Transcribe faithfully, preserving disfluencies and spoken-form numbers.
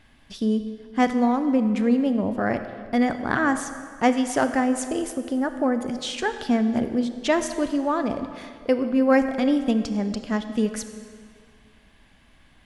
He had long been dreaming over it, and at last, as he saw Guy's face looking upwards, it struck him that it was just what he wanted. It would be worth anything to him to catch the exp-